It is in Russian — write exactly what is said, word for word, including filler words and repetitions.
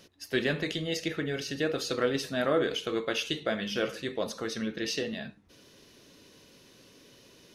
Студенты кенийских университетов собрались в Найроби, чтобы почтить память жертв японского землетрясения.